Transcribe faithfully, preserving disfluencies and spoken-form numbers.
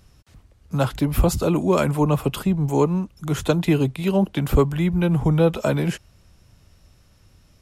Nachdem fast alle Ureinwohner vertrieben wurden, gestand die Regierung den verbliebenen hundert einen